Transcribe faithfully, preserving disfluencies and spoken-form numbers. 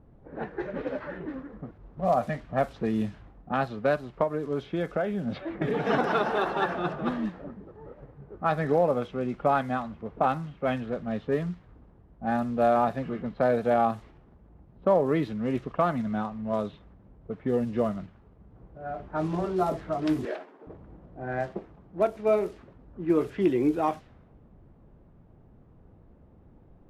Well, I think perhaps the answer to that is probably it was sheer craziness. I think all of us really climb mountains for fun, strange as that may seem, and uh, I think we can say that our sole reason really for climbing the mountain was for pure enjoyment. Uh, I'm Mohanlal from India. Uh, what were your feelings after